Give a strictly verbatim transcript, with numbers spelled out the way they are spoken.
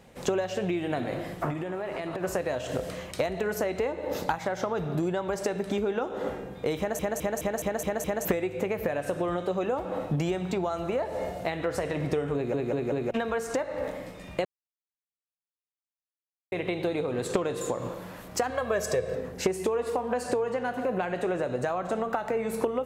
চলে আসলো ডিউডেনামে, ডিউডেনামের এন্টেরোসাইটে আসলো। এন্টেরোসাইটে আসার সময় দুই নম্বর স্টেপে কি হইলো, এইখানে ফেরিক থেকে ফেরাসে পরিণত হইলো, ডিএমটি ওয়ান দিয়ে এন্টেরোসাইটের ভিতরে ঢুকে গেল। তিন নম্বর স্টেপ ফেরিটিন তৈরি হলো, স্টোরেজ ফর্ম। চার নম্বর স্টেপ সেই স্টোরেজ ফর্মটা স্টোরেজে না থেকে ব্লাডে চলে যাবে, যাওয়ার জন্য কাকে ইউজ করলো,